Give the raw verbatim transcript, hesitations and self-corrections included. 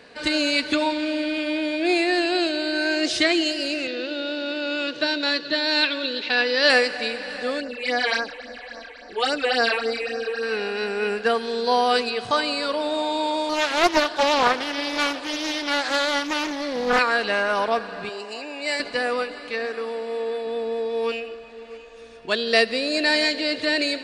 أوتيتم من شيء فمتاع الحياة الدنيا وما عند الله خير وأبقى للذين آمنوا وعلى ربهم يتوكلون والذين يجتنبون